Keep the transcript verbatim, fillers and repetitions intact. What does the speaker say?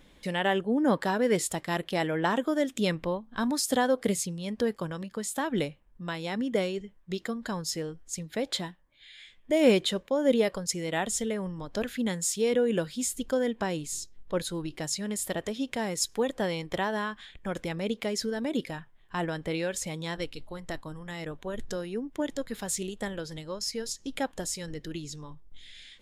mencionar alguno, cabe destacar que a lo largo del tiempo ha mostrado crecimiento económico estable. Miami-Dade Beacon Council, sin fecha. De hecho, podría considerársele un motor financiero y logístico del país. Por su ubicación estratégica es puerta de entrada a Norteamérica y Sudamérica. A lo anterior se añade que cuenta con un aeropuerto y un puerto que facilitan los negocios y captación de turismo.